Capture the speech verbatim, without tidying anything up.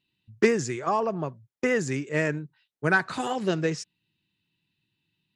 busy. All of them are busy. And when I call them, they